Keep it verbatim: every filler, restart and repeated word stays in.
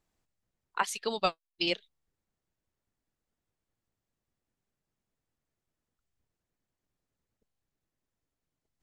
así como para vivir.